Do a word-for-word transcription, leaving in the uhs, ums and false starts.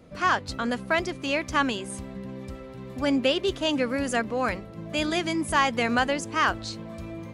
Pouch on the front of their tummies. When baby kangaroos are born, they live inside their mother's pouch.